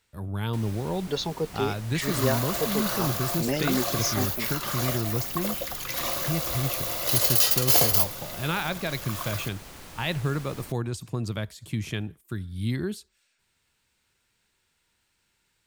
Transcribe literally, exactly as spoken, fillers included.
around the world. De son côté, uh, this Julia, is mostly used in the business space, but if you're a church leader listening, pay attention. This is so, so helpful. And I, I've got a confession. I had heard about the four disciplines of execution for years,